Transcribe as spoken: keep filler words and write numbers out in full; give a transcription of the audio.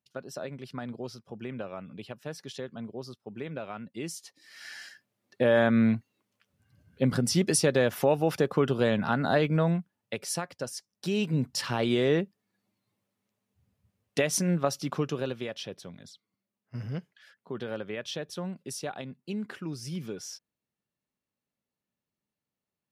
was ist eigentlich mein großes Problem daran? Und ich habe festgestellt, mein großes Problem daran ist, ähm, im Prinzip ist ja der Vorwurf der kulturellen Aneignung exakt das Gegenteil dessen, was die kulturelle Wertschätzung ist. Mhm. Kulturelle Wertschätzung ist ja ein inklusives